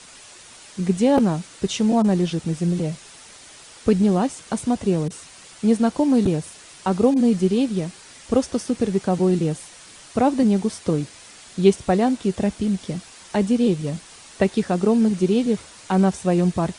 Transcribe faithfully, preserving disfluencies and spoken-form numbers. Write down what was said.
Где она? Почему она лежит на земле? Поднялась, осмотрелась. Незнакомый лес, огромные деревья, просто супервековой лес. Правда, не густой. Есть полянки и тропинки, а деревья. Таких огромных деревьев она в своем парке